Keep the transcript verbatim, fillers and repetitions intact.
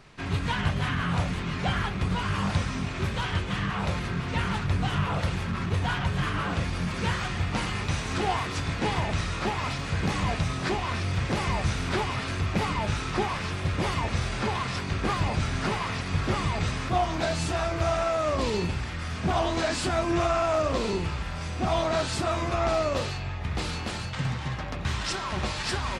Show, show.